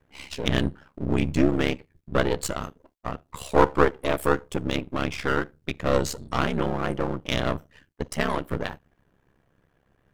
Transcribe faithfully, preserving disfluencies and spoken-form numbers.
Sure. And we do make, but it's a, a corporate effort to make my shirt because I know I don't have the talent for that.